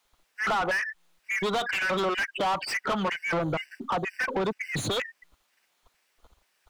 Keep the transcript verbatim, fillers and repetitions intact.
കൂടാതെ വിവിധ കളറിലുള്ള ക്യാപ്സിക്കം മുളക് ഉണ്ടാകും. അതിന്റെ ഒരു പീസ്